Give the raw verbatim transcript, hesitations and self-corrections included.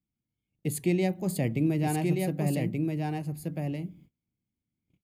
इसके लिए आपको सेटिंग में जाना है, सबसे पहले सेटिंग में जाना है सबसे पहले